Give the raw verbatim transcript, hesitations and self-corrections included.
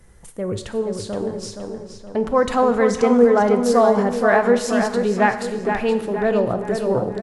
There was total stillness, and poor Tulliver's dimly lighted soul had forever ceased to be vexed with the painful riddle of this world.